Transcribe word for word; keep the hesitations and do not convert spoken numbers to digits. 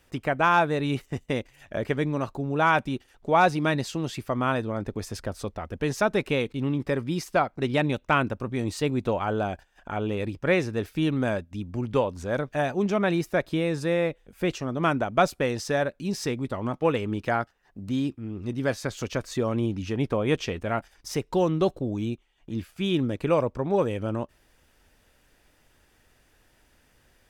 cadaveri che vengono accumulati, quasi mai nessuno si fa male durante queste scazzottate. Pensate che in un'intervista degli anni ottanta, proprio in seguito al alle riprese del film di Bulldozer, eh, un giornalista chiese, fece una domanda a Bud Spencer in seguito a una polemica di mh, diverse associazioni di genitori, eccetera, secondo cui il film che loro promuovevano